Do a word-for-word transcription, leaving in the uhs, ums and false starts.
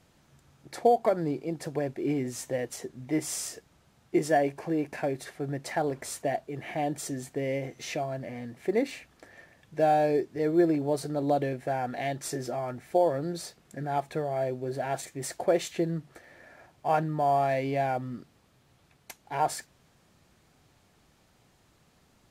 Talk on the interweb is that this is a clear coat for metallics that enhances their shine and finish, though there really wasn't a lot of um, answers on forums. And after I was asked this question on my um, Ask